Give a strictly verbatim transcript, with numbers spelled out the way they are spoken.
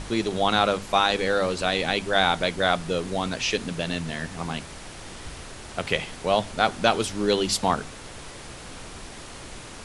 the one out of five arrows I, I grabbed, I grabbed the one that shouldn't have been in there. I'm like, okay, well, that, that was really smart.